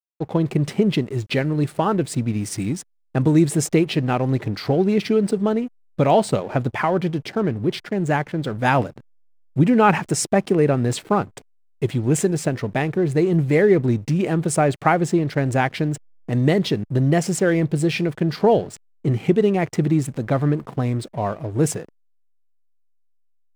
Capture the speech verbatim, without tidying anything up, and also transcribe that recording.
Stablecoin contingent is generally fond of C B D Cs and believes the state should not only control the issuance of money, but also have the power to determine which transactions are valid. We do not have to speculate on this front. If you listen to central bankers, they invariably de-emphasize privacy in transactions and mention the necessary imposition of controls, inhibiting activities that the government claims are illicit.